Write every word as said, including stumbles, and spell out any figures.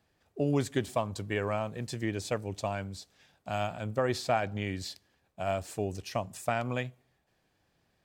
Always good fun to be around. Interviewed her several times, uh, and very sad news uh, for the Trump family.